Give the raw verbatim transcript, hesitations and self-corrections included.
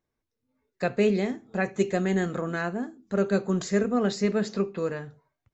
Capella pràcticament enrunada però que conserva la seva estructura.